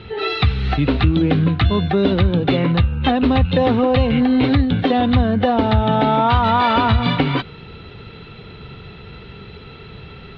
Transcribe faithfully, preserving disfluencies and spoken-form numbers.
සිතුවෙන් ඔබ ගැන හැමත හොරෙන් සැමදා